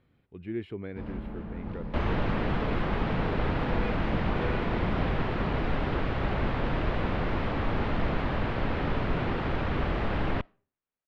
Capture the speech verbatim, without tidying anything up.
Well, judicial managers for bankrupt.